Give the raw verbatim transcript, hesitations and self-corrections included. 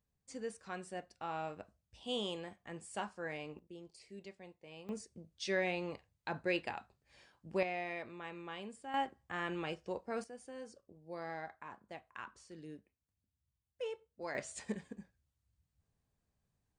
to this concept of pain and suffering being two different things during a breakup, where my mindset and my thought processes were at their absolute beep worst.